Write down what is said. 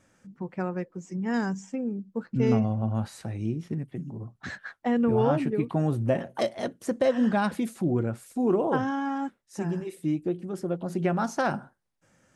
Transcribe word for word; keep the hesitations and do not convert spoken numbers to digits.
porque ela vai cozinhar, assim, porque Nossa, aí você me pegou. é no Eu acho que olho. com os dez. É, é- você pega um garfo e fura. Furou, Ah, tá. significa que você vai conseguir amassar.